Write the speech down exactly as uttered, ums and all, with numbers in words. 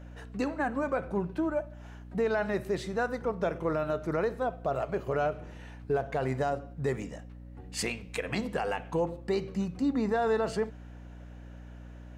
de una nueva cultura de la necesidad de contar con la naturaleza para mejorar la calidad de vida. Se incrementa la competitividad de las empresas.